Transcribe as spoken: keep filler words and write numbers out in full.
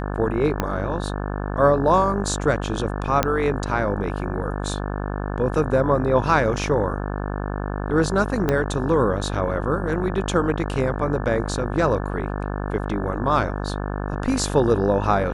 forty-eight miles, are long stretches of pottery and tile-making works, both of them on the Ohio shore. There is nothing there to lure us, however, and we determined to camp on the banks of Yellow Creek, fifty-one miles, a peaceful little Ohio